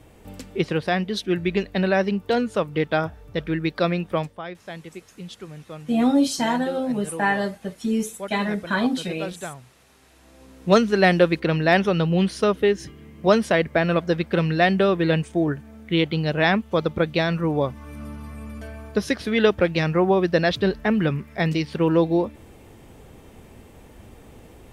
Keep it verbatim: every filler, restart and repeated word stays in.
ISRO scientists will begin analyzing tons of data that will be coming from five scientific instruments on The only shadow was that of the few scattered pine trees. Once the lander Vikram lands on the moon's surface, one side panel of the Vikram lander will unfold, creating a ramp for the Pragyan rover. The six-wheeler Pragyan rover with the national emblem and the ISRO logo